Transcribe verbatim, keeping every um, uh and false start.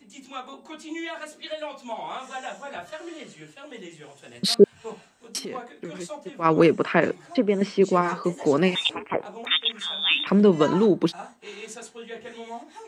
Dites-moi, bon, continuez à respirer lentement, hein. Voilà, voilà, fermez les yeux, fermez les yeux, Antoinette. 是， Bon, 且 dites-moi, que, 就 que 是西 ressentez-vous? 瓜我也不太，这边的西瓜和国内 Ah bon? Et où ça? 他们的纹路不是。 Ah, et, et ça se produit à quel moment?